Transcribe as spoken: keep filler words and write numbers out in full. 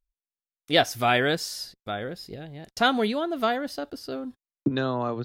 Yes, Virus. Virus, yeah, yeah. Tom, were you on the Virus episode? No, I was